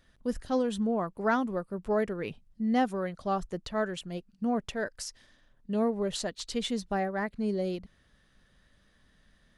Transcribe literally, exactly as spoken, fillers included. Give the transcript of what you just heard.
with colors more, groundwork or broidery, never in cloth that Tartars make, nor Turks, nor were such tissues by Arachne laid.